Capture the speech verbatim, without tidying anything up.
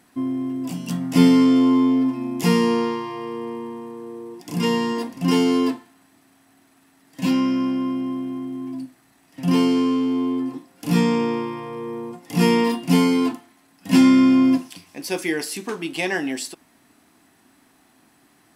And so if you're a super beginner and you're still